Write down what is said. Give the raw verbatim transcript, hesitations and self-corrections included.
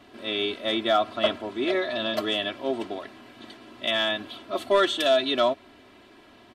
a, a dowel clamp over here and then ran it overboard. And of course, uh, you know,